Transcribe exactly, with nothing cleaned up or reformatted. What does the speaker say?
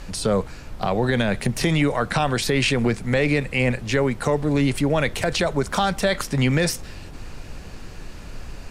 So uh, we're going to continue our conversation with Megan and Joey Koberly. If you want to catch up with context and you missed